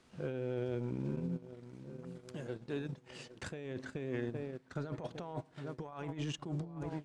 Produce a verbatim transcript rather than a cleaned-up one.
euh, euh, très, très, très important pour arriver jusqu'au bout.